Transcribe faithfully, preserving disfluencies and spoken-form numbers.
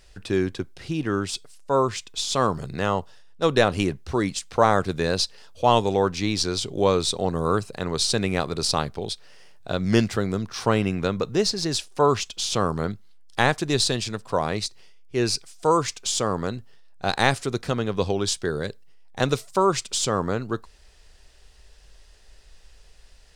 to to Peter's first sermon. Now, no doubt he had preached prior to this while the Lord Jesus was on earth and was sending out the disciples, uh, mentoring them, training them. But this is his first sermon after the ascension of Christ, his first sermon uh, after the coming of the Holy Spirit, and the first sermon